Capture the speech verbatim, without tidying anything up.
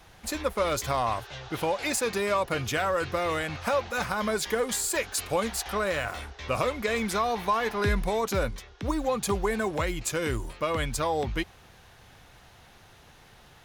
in the first half, before Issa Diop and Jared Bowen helped the Hammers go six points clear. The home games are vitally important. We want to win away too, Bowen told B